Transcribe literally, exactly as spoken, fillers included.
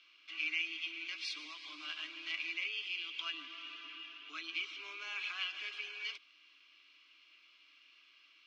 إليه النفس واطمأن إليه القلب والإثم ما حاك في النفس